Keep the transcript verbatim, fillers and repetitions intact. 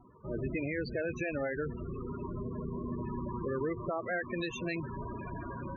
As you can hear, it's got a generator for the rooftop air conditioning.